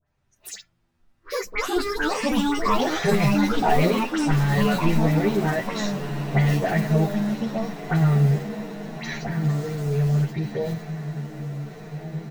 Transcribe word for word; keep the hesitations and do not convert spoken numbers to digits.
I love you very much, and I hope, um, I don't know, really, a lot of people